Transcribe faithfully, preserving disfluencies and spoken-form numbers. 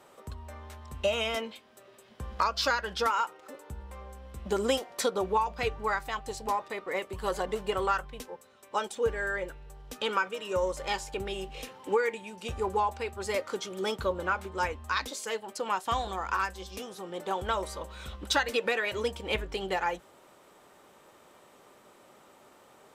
and I'll try to drop the link to the wallpaper where I found this wallpaper at, because I do get a lot of people on Twitter and in my videos asking me, where do you get your wallpapers at? Could you link them? And I'll be like, I just save them to my phone, or I just use them and don't know. So I'm trying to get better at linking everything that I